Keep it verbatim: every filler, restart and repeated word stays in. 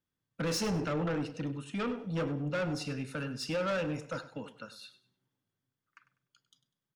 presenta una distribución y abundancia diferenciada en estas costas.